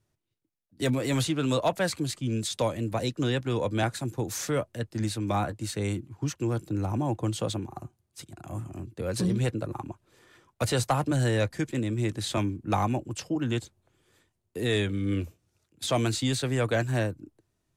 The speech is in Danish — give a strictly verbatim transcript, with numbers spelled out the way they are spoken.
Jeg må, jeg må sige på den måde, opvaskemaskinen-støjen var ikke noget, jeg blev opmærksom på, før at det ligesom var, at de sagde, husk nu, at den larmer jo kun så så meget. Så jeg, det var altså mm. M-hætten, der larmer. Og til at starte med havde jeg købt en M-hætte, som larmer utrolig lidt. Øhm, som man siger, så vil jeg jo gerne have